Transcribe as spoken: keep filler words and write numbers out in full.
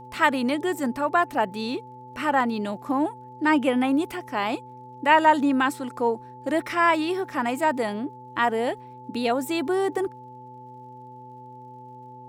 थारैनो गोजोनथाव बाथ्रा दि भारानि न'खौ नागिरनायनि थाखाय दालालनि मासुलखौ रोखायै होखानाय जादों आरो बेयाव जेबो दोन